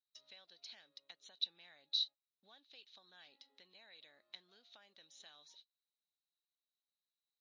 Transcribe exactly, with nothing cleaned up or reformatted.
failed attempt at such a marriage. One fateful night, the narrator and Lou find themselves